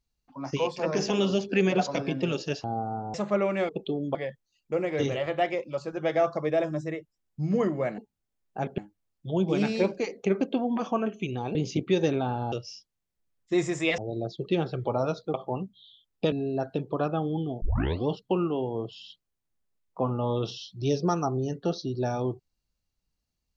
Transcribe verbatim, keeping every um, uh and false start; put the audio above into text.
con las sí, cosas. Creo que son los dos primeros capítulos eso. Eso fue lo único que tuvo. Lo único que sí. Pero es verdad que Los Siete Pecados Capitales es una serie muy buena. Muy buena. Y... Creo que creo que tuvo un bajón al final, al principio de las Sí, sí, sí. Es... de las últimas temporadas que bajón, pero en la temporada uno o dos con los con los diez mandamientos y la